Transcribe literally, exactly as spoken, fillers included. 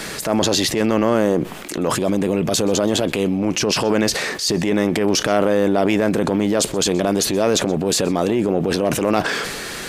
estamos asistiendo, ¿no? Eh, lógicamente con el paso de los años a que muchos jóvenes se tienen que buscar eh, la vida, entre comillas, pues en grandes ciudades como puede ser Madrid, como puede ser Barcelona,